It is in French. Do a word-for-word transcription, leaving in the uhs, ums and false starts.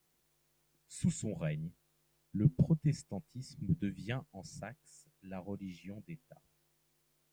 Sous son règne, le protestantisme devient en Saxe la religion d'État.